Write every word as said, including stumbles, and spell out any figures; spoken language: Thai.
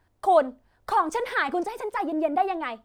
คุณของฉันหายคุณจะให้ฉันใจเย็นๆได้ยังไง